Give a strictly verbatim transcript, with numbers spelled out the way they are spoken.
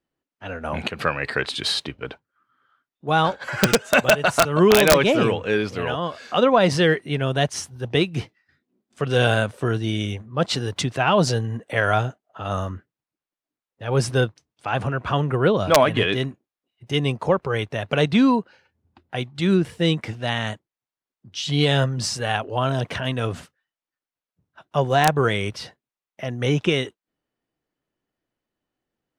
I don't know. And confirm my crit's just stupid. Well, it's, but it's the rule I know of the it's game. The rule. It is the rule. Know? Otherwise, there, you know, that's the big for the for the much of the two thousand era. Um, that was the five hundred pound gorilla. No, I get it. It didn't, it didn't incorporate that, but I do, I do think that G Ms that want to kind of elaborate and make it